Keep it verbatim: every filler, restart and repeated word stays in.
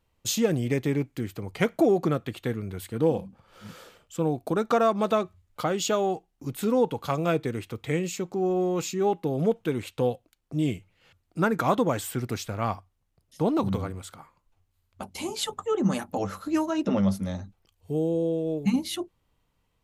視野に入れてるっていう人も結構多くなってきてるんですけど、そのこれからまた会社を移ろうと考えてる人、転職をしようと思ってる人に何かアドバイスするとしたらどんなことがありますか？うん、まあ、転職よりもやっぱ俺副業がいいと思いますね。ほー。転職